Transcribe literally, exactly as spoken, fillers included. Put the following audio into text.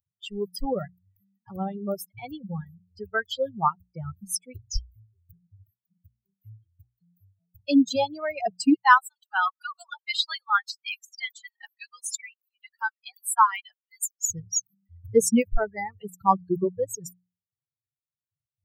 virtual tour, allowing most anyone to virtually walk down the street. In January of two thousand twelve, Google officially launched the extension of Google Street View to come inside of businesses. This new program is called Google Business.